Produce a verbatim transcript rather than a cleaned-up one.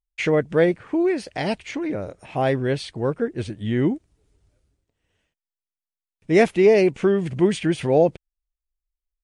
Short break. Who is actually a high-risk worker? Is it you? The F D A approved boosters for all